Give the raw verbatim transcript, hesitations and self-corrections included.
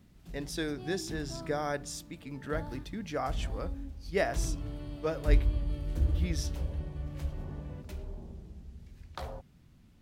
And so this is God speaking directly to Joshua, yes, but like he's